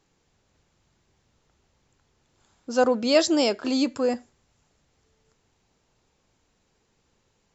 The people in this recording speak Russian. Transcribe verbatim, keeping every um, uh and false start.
зарубежные клипы